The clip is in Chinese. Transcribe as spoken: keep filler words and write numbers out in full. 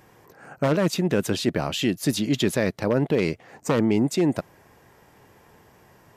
而赖清德则是表示，自己一直在台湾队在民进党